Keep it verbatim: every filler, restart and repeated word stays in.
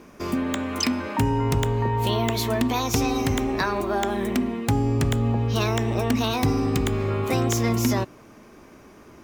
Fears were passing over, hand in hand, things look so